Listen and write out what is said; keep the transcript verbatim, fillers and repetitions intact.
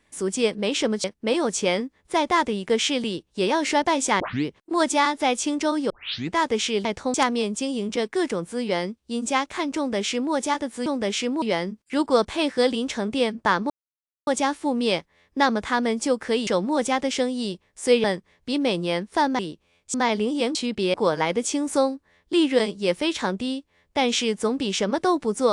俗界没什么钱，没有钱，再大的一个势力也要衰败下去。墨家在青州有大的势力，通下面经营着各种资源，殷家看重的是墨家的资，用的是墨源。如果配合临城店把墨墨家覆灭，那么他们就可以守墨家的生意，虽然比每年贩卖卖零盐区别果来的轻松，利润也非常低，但是总比什么都不做